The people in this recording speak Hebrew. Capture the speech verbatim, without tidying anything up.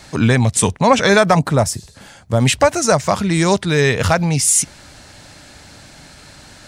למצות, ממש על ידי אדם קלאסית. והמשפט הזה הפך להיות לאחד מס...